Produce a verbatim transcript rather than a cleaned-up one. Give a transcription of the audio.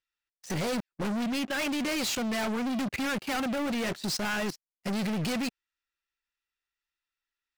said, hey, when we meet ninety days from now, we're going to do peer accountability exercise, and you're going to give